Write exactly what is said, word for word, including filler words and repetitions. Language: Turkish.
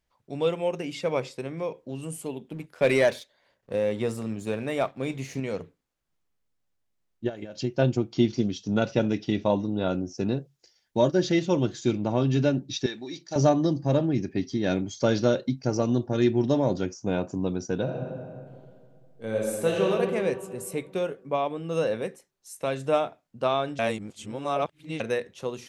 Umarım orada işe başlarım ve uzun soluklu bir kariyer e, yazılım üzerine yapmayı düşünüyorum. Ya gerçekten çok keyifliymiş. Dinlerken de keyif aldım yani seni. Bu arada şey sormak istiyorum. Daha önceden işte bu ilk kazandığın para mıydı peki? Yani bu stajda ilk kazandığın parayı burada mı alacaksın hayatında mesela? E, staj olarak evet. E, sektör bağımında da evet. Stajda daha önce onlar yerde çalışıyorum.